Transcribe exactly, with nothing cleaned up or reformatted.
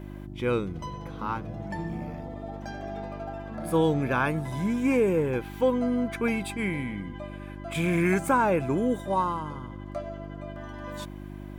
正堪眠。纵然一夜风吹去，只在芦花